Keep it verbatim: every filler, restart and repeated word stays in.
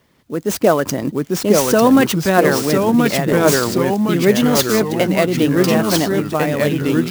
with the skeleton, with the skeleton, is so much better with so much better with the original script and editing definitely violated.